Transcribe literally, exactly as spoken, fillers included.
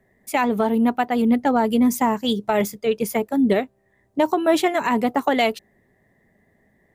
Si Alvaro yung napatayo na tawagin ng Saki para sa thirty seconder na commercial ng Agatha Collection.